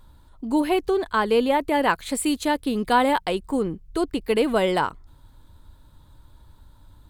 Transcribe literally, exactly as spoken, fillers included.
गुहेतून आलेल्या त्या राक्षसीच्या किंकाळ्या ऐकून तो तिकडे वळला.